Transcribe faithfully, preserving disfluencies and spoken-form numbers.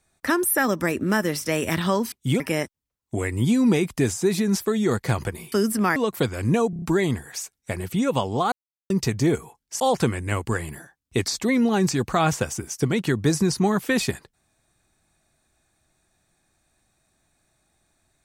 Come celebrate Mother's Day at Whole Foods Market. When you make decisions for your company, Foods Market, look for the no-brainers. And if you have a lot to do, it's ultimate no-brainer. It streamlines your processes to make your business more efficient.